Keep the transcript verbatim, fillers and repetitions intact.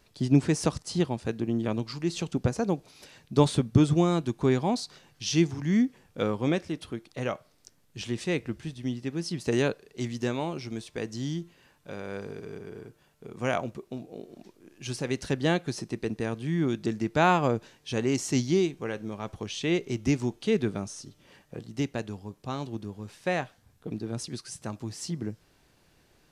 qui nous fait sortir en fait de l'univers. Donc je voulais surtout pas ça. Donc dans ce besoin de cohérence, j'ai voulu euh, remettre les trucs. Et alors, je l'ai fait avec le plus d'humilité possible. C'est-à-dire, évidemment, je me suis pas dit, euh, euh, voilà, on peut, on, on, je savais très bien que c'était peine perdue euh, dès le départ. Euh, j'allais essayer, voilà, de me rapprocher et d'évoquer De Vinci. Euh, l'idée n'est pas de repeindre ou de refaire comme De Vinci, parce que c'est impossible.